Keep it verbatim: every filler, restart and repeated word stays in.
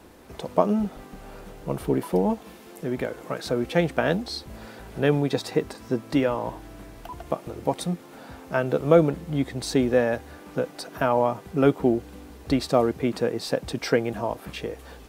top button, one forty-four, there we go. Right, so we've changed bands, and then we just hit the D R button at the bottom, and at the moment you can see there that our local D-Star repeater is set to Tring in Hertfordshire.